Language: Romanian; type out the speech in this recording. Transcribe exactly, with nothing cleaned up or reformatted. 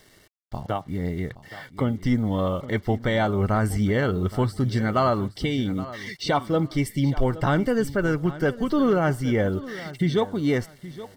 Da. E, e. Continuă epopeea lui Raziel, fostul general al lui Cain, și aflăm chestii importante despre trecutul lui Raziel. Și jocul este